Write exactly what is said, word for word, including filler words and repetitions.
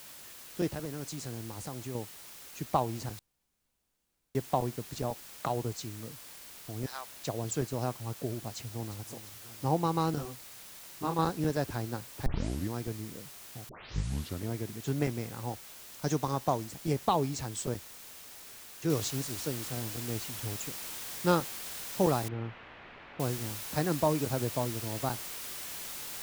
所以台北那个继承人马上就去报遗产，也报一个比较高的金额，哦，因为他缴完税之后，他要赶快过户把钱都拿走。然后妈妈呢，妈妈因为在台南，台南有另外一个女儿，哦，另外一个女儿就是妹妹，然后他就帮他报遗产，也报遗产税，就有行使剩余财产分配请求权。那后来呢？后来是什么？台南包一个，台北包一个，怎么办？